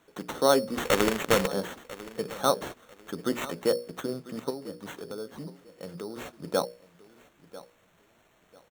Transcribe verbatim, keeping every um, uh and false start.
To try this arrangement as it helps to bridge the gap between people with disability and those without.